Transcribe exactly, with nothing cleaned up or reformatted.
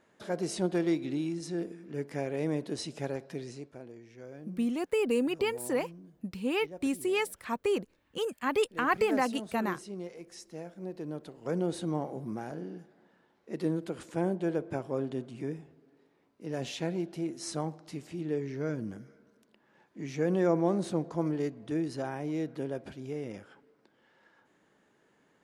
Tradition de l'Église, le carême est aussi caractérisé par le jeûne. Bilati remittance re dher T C S khatir in adi ate lagi kana. Les signes externes de notre renoncement au mal et de notre fin de la parole de Dieu, et la charité sanctifie le jeûne. Jeûne et aumône sont comme les deux ailes de la prière.